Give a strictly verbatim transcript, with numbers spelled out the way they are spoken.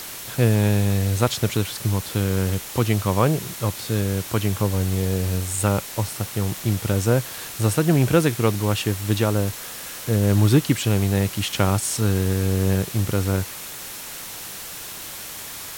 Zacznę przede wszystkim od podziękowań, od podziękowań za ostatnią imprezę. Za ostatnią imprezę, która odbyła się w Wydziale Muzyki, przynajmniej na jakiś czas. Imprezę